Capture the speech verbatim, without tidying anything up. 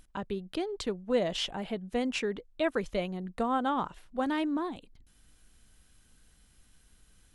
I begin to wish I had ventured everything and gone off when I might.